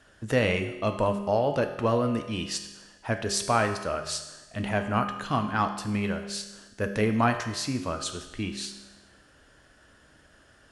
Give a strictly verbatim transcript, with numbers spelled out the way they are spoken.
They, above all that dwell in the east, have despised us, and have not come out to meet us, that they might receive us with peace.